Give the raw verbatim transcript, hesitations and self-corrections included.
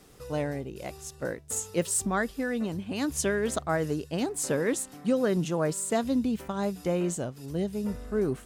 clarity experts. If smart hearing enhancers are the answers, you'll enjoy seventy-five days of living proof